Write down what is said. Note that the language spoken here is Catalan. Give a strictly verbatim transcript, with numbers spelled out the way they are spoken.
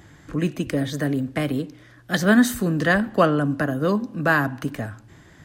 polítiques de l'imperi es van esfondrar quan l'emperador va abdicar.